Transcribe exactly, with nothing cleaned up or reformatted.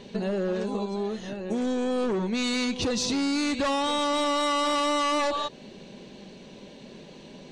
او می کشید